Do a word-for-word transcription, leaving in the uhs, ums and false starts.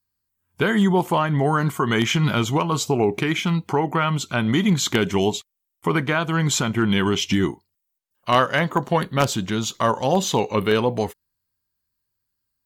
There you will find more information as well as the location, programs, and meeting schedules for the gathering center nearest you. Our Anchor Point messages are also available